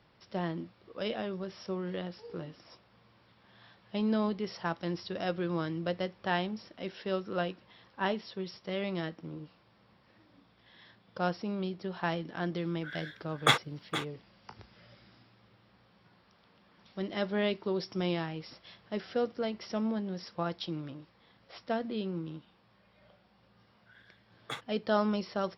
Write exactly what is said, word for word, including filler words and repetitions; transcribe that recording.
Stand why I was so restless. I know this happens to everyone, but at times I felt like eyes were staring at me, causing me to hide under my bed covers in fear. Whenever I closed my eyes, I felt like someone was watching me, studying me. I tell myself